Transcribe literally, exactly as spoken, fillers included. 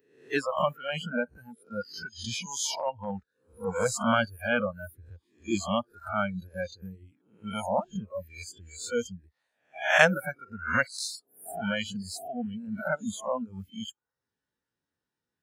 is a confirmation that perhaps the traditional stronghold the West might have had on Africa is not the kind that they would have wanted of yesteryear, certainly. And the fact that the BRICS formation is forming and becoming stronger with each